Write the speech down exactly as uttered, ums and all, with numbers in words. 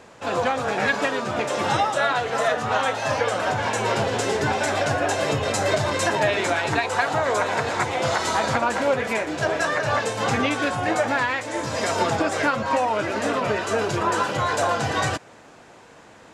Jonathan, let's get in the picture. Anyway, is that camera or and can I do it again? Can you just, Max, just come forward a little bit, little bit.